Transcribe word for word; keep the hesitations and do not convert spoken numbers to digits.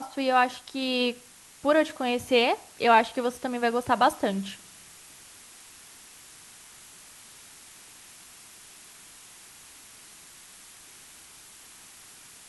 e eu acho que, por eu te conhecer, eu acho que você também vai gostar bastante.